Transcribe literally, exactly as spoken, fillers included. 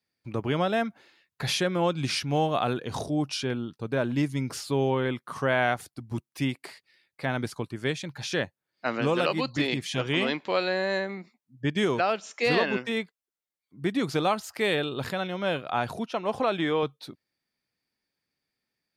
מדברים עליהם, קשה מאוד לשמור על איכות של, אתה יודע, living soil, craft, boutique, cannabis cultivation, קשה. אבל לא זה לא בוטיק, אנחנו רואים פה על בדיוק, large scale. זה לא בוטיק, בדיוק, זה large scale, לכן אני אומר, האיכות שם לא יכולה להיות